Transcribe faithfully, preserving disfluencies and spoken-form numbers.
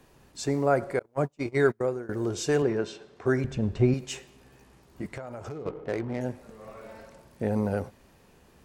Seemed like uh, once you hear Brother Lucilius preach and teach, you kind of hooked, amen? And uh,